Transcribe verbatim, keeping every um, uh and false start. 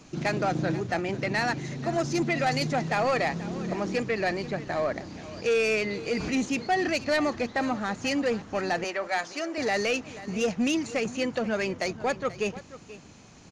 absolutamente nada, como siempre lo han hecho hasta ahora, como siempre lo han hecho hasta ahora. El, el principal reclamo que estamos haciendo es por la derogación de la ley diez mil seiscientos noventa y cuatro, que